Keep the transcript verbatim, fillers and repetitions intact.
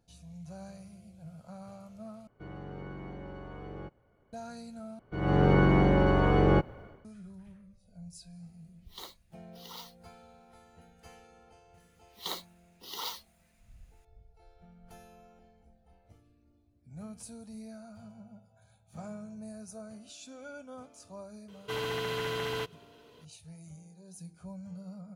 Nur zu dir fallen mir solch schöne Träume. Ich will jede Sekunde